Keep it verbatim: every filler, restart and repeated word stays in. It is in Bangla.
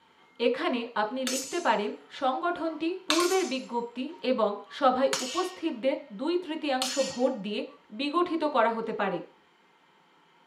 এখানে আপনি লিখতে পারেন সংগঠনটি পূর্বের বিজ্ঞপ্তি এবং সভায় উপস্থিতদের দুই তৃতীয়াংশ ভোট দিয়ে বিগঠিত করা হতে পারে।